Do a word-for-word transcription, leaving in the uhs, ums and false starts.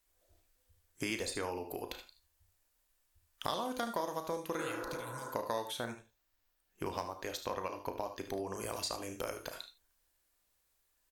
viides joulukuuta. Aloitan Korvatunturin johtoryhmän kokouksen. Juha-Mattias Torvela kopautti puunuijalla salin pöytään.